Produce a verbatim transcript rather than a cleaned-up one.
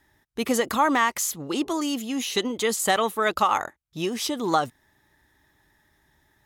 Because at CarMax, we believe you shouldn't just settle for a car. You should love